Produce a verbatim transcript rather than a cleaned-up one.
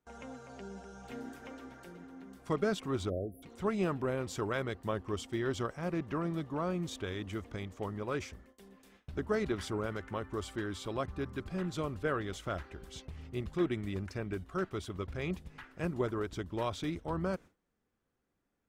For best results, three M brand ceramic microspheres are added during the grind stage of paint formulation. The grade of ceramic microspheres selected depends on various factors, including the intended purpose of the paint and whether it's a glossy or matte.